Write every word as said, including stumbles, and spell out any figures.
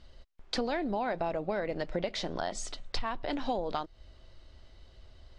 To learn more about a word in the prediction list, tap and hold on